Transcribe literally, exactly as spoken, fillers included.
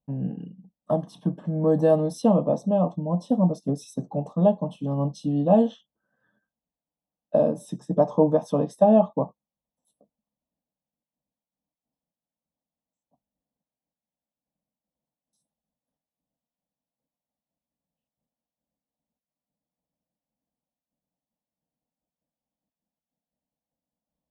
Mmh, un petit peu plus moderne aussi, on va pas se mer mentir, hein, parce qu'il y a aussi cette contrainte-là quand tu viens d'un petit village heu, c'est que c'est pas trop ouvert sur l'extérieur, quoi.